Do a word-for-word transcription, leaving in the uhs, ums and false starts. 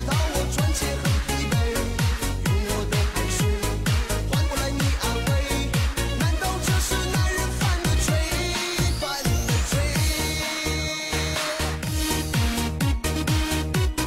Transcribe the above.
当我喘气很疲惫，用我的汗水换不来你安慰，难道这是男人犯的罪？犯的罪。